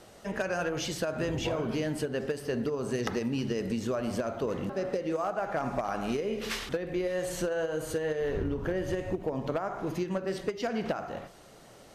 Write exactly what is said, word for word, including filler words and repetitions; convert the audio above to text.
în care am reușit să avem și audiență de peste douăzeci de mii de vizualizatori. Pe perioada campaniei trebuie să se lucreze cu contract cu firmă de specialitate.